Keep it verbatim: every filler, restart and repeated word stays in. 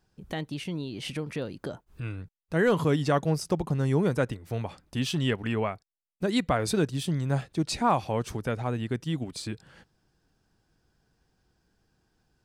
但迪士尼始终只有一个。嗯，但任何一家公司都不可能永远在顶峰吧，迪士尼也不例外。那一百岁的迪士尼呢，就恰好处在它的一个低谷期。